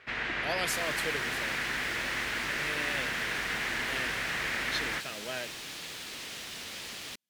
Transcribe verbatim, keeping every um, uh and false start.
All I saw on Twitter was like, man, man, that shit was kind of whack.